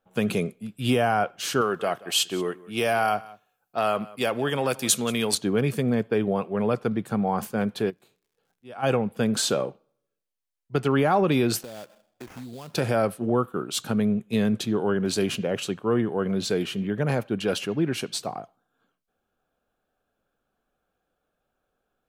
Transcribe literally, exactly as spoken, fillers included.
thinking, yeah, sure, Doctor Stewart, yeah, um, yeah, we're going to let these millennials do anything that they want. We're going to let them become authentic. Yeah, I don't think so. But the reality is that if you want to have workers coming into your organization to actually grow your organization, you're going to have to adjust your leadership style.